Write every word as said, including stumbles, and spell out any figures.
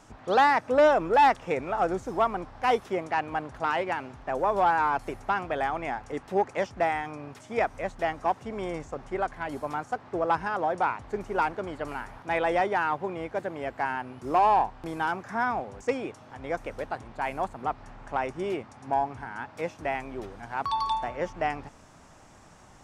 แรกเริ่มแรกเห็นแล้วรู้สึกว่ามันใกล้เคียงกันมันคล้ายกันแต่ว่าเวลาติดตั้งไปแล้วเนี่ยไอ้พวก H แดงเทียบ H แดงก๊อฟที่มีสนธิราคาอยู่ประมาณสักตัวละห้าร้อยบาทซึ่งที่ร้านก็มีจำหน่ายในระยะยาวพวกนี้ก็จะมีอาการลอกมีน้ำเข้าซีดอันนี้ก็เก็บไว้ตัดสินใจเนาะสำหรับใครที่มองหา H แดงอยู่นะครับแต่ H แดง